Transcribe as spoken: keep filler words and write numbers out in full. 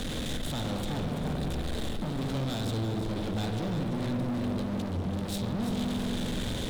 فراتر می‌برد. آمریکا و اعضای حلف برجام می‌گویند این اقدامات حکومت اسلامی